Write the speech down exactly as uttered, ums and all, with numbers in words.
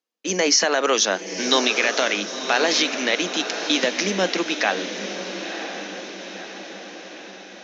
Marina i salabrosa, no migratori, pelàgic nerític i de clima tropical.